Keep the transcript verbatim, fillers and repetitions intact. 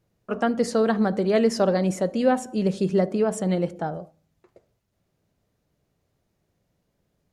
Importantes obras materiales organizativas y legislativas en el Estado.